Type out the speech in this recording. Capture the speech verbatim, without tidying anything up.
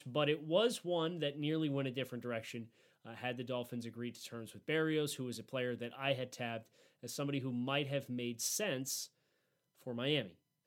but it was one that nearly went a different direction uh, had the Dolphins agreed to terms with Berrios, who was a player that I had tabbed as somebody who might have made sense for Miami.